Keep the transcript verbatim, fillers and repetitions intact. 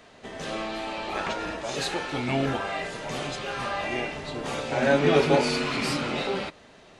Just got the normal. Yeah, so